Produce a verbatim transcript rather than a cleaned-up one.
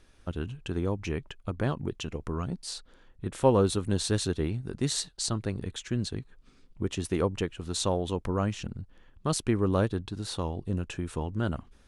to the object about which it operates, it follows of necessity that this something extrinsic, which is the object of the soul's operation, must be related to the soul in a twofold manner.